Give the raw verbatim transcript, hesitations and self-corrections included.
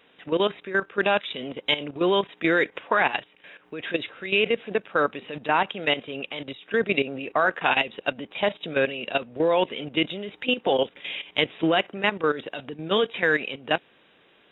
Willow Spirit Productions and Willow Spirit Press, which was created for the purpose of documenting and distributing the archives of the testimony of world indigenous peoples and select members of the military industrial